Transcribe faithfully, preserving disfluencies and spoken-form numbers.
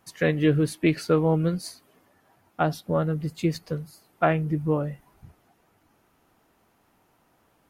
"Stranger who speaks of omens?" asked one of the chieftains, eyeing the boy.